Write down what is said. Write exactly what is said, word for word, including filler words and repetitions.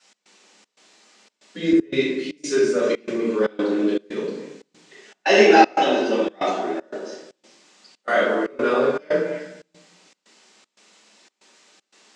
be the pieces that we can move around in the midfield? I think Malcolm is on the roster regardless. Alright, we're going to there.